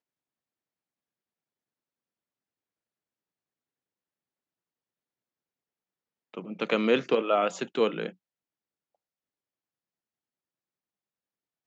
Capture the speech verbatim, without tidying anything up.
طب انت كملت ولا سبت ولا ايه؟